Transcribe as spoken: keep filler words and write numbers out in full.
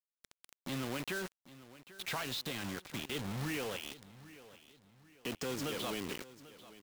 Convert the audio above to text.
in the winter, in the winter, try to stay on your feet. It really, it really, it does get windy.